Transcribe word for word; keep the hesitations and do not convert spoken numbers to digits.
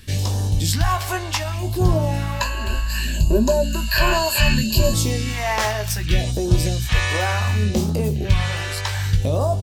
Just laugh and joke around. Remember calls in the kitchen, yeah, to get things off the ground. And it was oh